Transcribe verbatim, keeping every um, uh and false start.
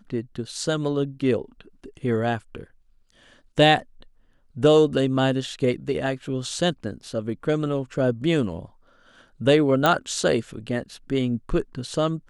subjected to similar guilt hereafter, that, though they might escape the actual sentence of a criminal tribunal, they were not safe against being put to some